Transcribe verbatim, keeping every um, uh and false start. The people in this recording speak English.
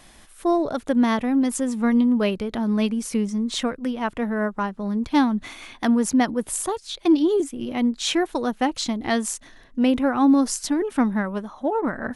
Full of the matter, Missus Vernon waited on Lady Susan shortly after her arrival in town, and was met with such an easy and cheerful affection as made her almost turn from her with horror.